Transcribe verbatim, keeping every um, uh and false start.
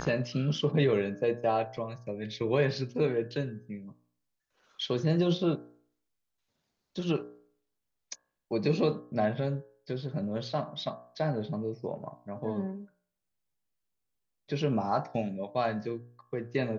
前听说有人在家装小电池，我也是特别震惊了。首先就是就是我就说男生就是很多人上上站着上厕所嘛，然后嗯就是马桶的话，你就会见的